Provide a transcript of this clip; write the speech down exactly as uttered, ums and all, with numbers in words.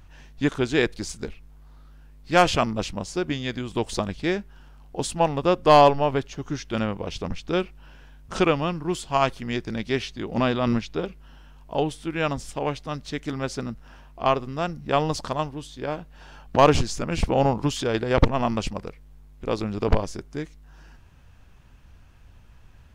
yıkıcı etkisidir. Yaş Anlaşması bin yedi yüz doksan iki, Osmanlı'da dağılma ve çöküş dönemi başlamıştır. Kırım'ın Rus hakimiyetine geçtiği onaylanmıştır. Avusturya'nın savaştan çekilmesinin ardından yalnız kalan Rusya barış istemiş ve onun Rusya ile yapılan anlaşmadır. Biraz önce de bahsettik.